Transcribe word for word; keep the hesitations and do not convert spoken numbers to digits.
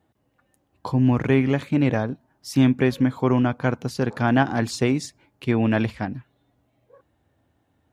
Como regla general, siempre es mejor una carta cercana al seis que una lejana.